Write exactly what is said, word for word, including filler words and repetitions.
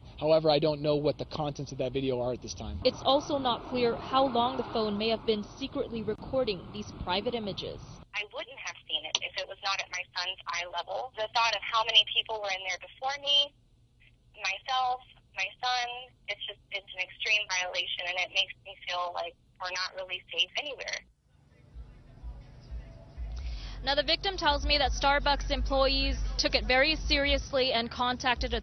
However, I don't know what the contents of that video are at this time. It's also not clear how long the phone may have been secretly recording these private images. I wouldn't have seen it if it was not at my son's eye level. The thought of how many people were in there before me, myself, my son, it's just, it's an extreme violation, and it makes me feel like we're not really safe anywhere. Now, the victim tells me that Starbucks employees took it very seriously and contacted